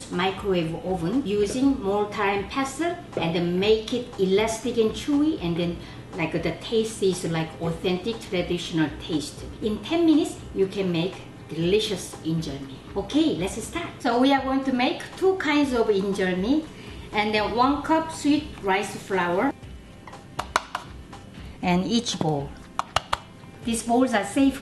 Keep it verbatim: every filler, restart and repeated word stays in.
microwave oven using more time passes and then make it elastic and chewy, and then like the taste is like authentic traditional taste. In ten minutes you can make delicious injeolmi. Okay, let's start. So we are going to make two kinds of injeolmi, and then one cup sweet rice flour and each bowl. These bowls are safe